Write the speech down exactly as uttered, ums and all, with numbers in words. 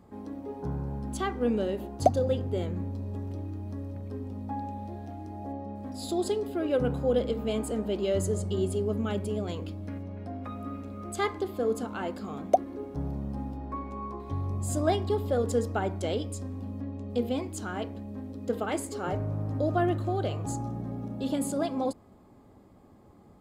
Tap Remove to delete them. Sorting through your recorded events and videos is easy with My D-Link. Tap the filter icon. Select your filters by date, event type, device type, or by recordings. You can select most